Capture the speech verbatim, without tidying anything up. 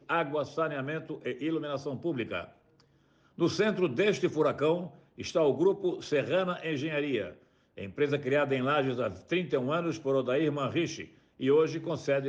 água, saneamento e iluminação pública. No centro deste furacão está o Grupo Serrana Engenharia, empresa criada em Lages há trinta e um anos por Odair Manriche e hoje concede